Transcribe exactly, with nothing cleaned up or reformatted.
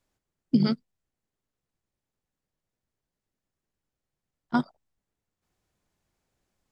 Ujú. Ah,